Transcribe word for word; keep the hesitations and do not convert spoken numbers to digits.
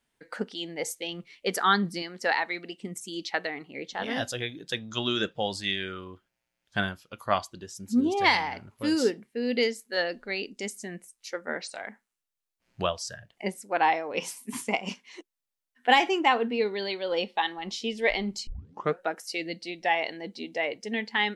cooking this thing. It's on Zoom, so everybody can see each other and hear each other. Yeah, it's like a it's like glue that pulls you kind of across the distances. Yeah, food. Food is the great distance traverser. Well said. It's what I always say. But I think that would be a really, really fun one. She's written two cookbooks too, The Dude Diet and The Dude Diet Dinner Time.